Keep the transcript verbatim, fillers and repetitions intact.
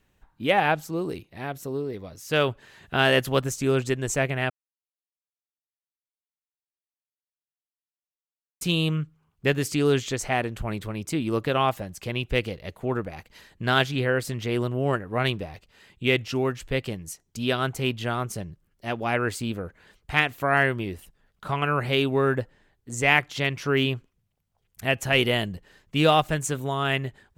Yeah, absolutely. Absolutely it was. So uh, that's what the Steelers did in the second half. Team that the Steelers just had in twenty twenty-two. You look at offense, Kenny Pickett at quarterback, Najee Harris and Jaylen Warren at running back. You had George Pickens, Deontay Johnson at wide receiver, Pat Freiermuth, Connor Hayward, Zach Gentry at tight end. The offensive line